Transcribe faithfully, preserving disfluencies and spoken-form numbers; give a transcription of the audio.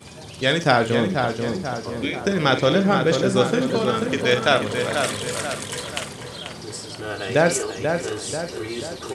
یعنی ترجمه یعنی ترجمه ترجمه مطالب هم بهش اضافه می‌کنم که بهتر باشه. درس درس درس